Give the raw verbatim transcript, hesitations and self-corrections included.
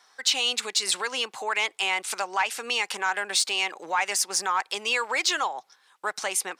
change, which is really important, and for the life of me, I cannot understand why this was not in the original replacement